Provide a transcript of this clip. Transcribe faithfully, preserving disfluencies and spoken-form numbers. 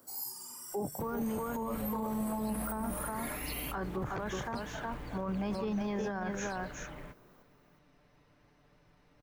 Uko niko n'Umwuka adufasha mu ntege nke zacu.